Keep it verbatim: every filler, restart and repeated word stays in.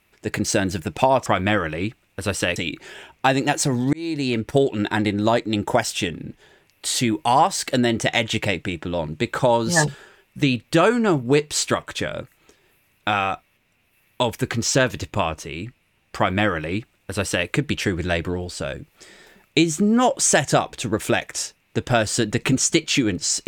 the concerns of the party primarily, as I say. I think that's a really important and enlightening question to ask and then to educate people on, because yeah. the donor whip structure uh, of the Conservative Party, primarily, as I say, it could be true with Labour also, is not set up to reflect the person, the constituents